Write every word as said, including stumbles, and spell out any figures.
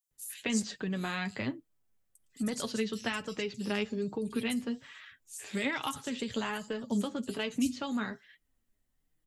fans kunnen maken. Met als resultaat dat deze bedrijven hun concurrenten ver achter zich laten. Omdat het bedrijf niet zomaar